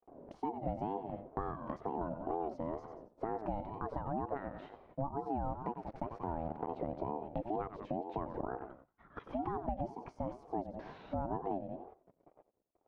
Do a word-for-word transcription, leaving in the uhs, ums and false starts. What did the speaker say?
I think our biggest success was probably